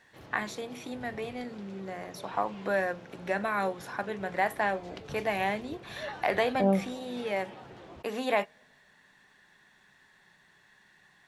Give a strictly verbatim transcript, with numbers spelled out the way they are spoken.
عشان في ما بين ال صحاب الجامعة وصحاب المدرسة وكده يعني، دايمًا اه. في غيرة.